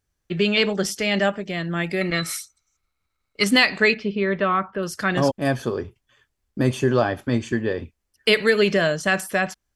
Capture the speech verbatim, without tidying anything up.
Being able to stand up again, my goodness. Isn't that great to hear, Doc? Those kind of... Oh, absolutely. Makes your life, makes your day. It really does. That's, that's